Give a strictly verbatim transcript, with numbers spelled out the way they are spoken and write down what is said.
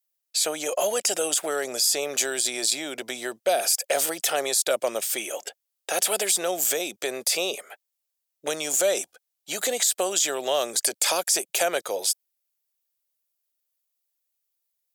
So you owe it to those wearing the same jersey as you to be your best every time you step on the field. That's why there's no vape in team. When you vape, you can expose your lungs to toxic chemicals